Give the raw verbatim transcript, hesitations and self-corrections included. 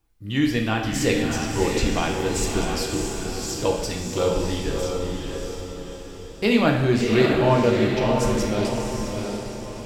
News in ninety seconds is brought to you by Bliss Business School, sculpting global leaders. Anyone who has read R W Johnson's most